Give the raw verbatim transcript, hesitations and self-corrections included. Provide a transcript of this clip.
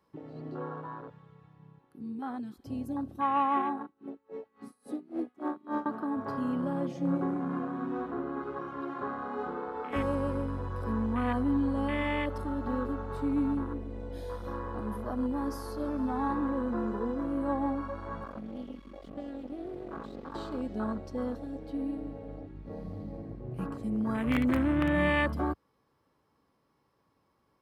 Comme un artisan prend son temps quand il ajoute. Écris-moi une lettre de rupture, envoie-moi seulement le brouillon. Chercher dans tes ratures, écris-moi une lettre.